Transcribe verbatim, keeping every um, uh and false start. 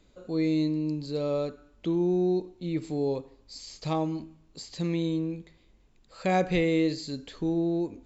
when the two if stum- stamming happens to